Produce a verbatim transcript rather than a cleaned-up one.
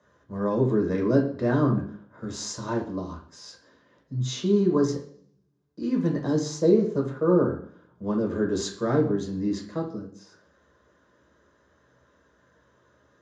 Moreover, they let down her side locks, and she was even as saith of her one of her describers in these couplets.